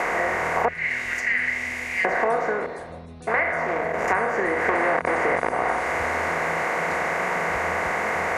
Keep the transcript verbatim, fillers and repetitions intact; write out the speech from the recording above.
Jeg sportede Maxi samtidig følger